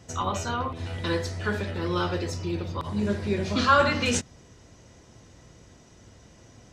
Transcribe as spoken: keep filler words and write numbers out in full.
also, and it's perfect. I love it. It's beautiful. You look beautiful. How did these